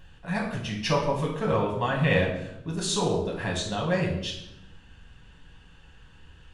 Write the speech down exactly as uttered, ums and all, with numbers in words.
How could you chop off a curl of my hair with a sword that has no edge?